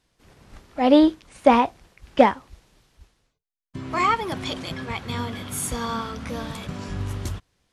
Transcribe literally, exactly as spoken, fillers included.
Ready, set, go. We're having a picnic right now and it's so good.